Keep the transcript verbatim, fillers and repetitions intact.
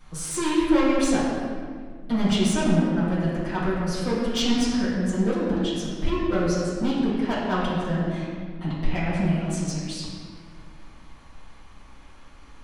See for yourself." And then she suddenly remembered that the cupboard was full of chintz curtains and little bunches of pink roses neatly cut out of them, and a pair of nail scissors.